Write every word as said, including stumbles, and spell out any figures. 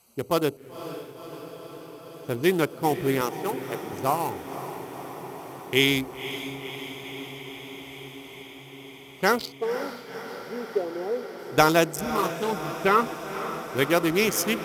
Il n'y a pas de... Ça veut dire que notre compréhension est bizarre. Et quand je pense dans la dimension du temps, regardez bien ici,